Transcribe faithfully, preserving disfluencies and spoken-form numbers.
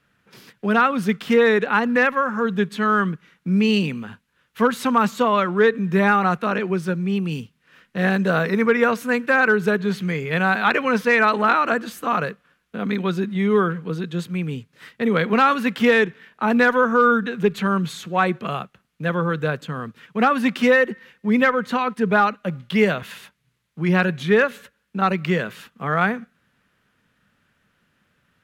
When I was a kid, I never heard the term meme. First time I saw it written down, I thought it was a meme. And uh, anybody else think that, or is that just me? And I, I didn't want to say it out loud. I just thought it. I mean, was it you or was it just me? Anyway, when I was a kid, I never heard the term swipe up. Never heard that term. When I was a kid, we never talked about a GIF. We had a GIF, not a GIF, all right?